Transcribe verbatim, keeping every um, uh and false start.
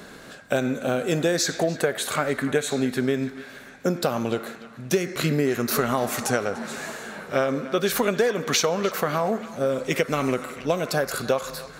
En uh, in deze context ga ik u desalniettemin een tamelijk deprimerend verhaal vertellen. Um, dat is voor een deel een persoonlijk verhaal. Uh, ik heb namelijk lange tijd gedacht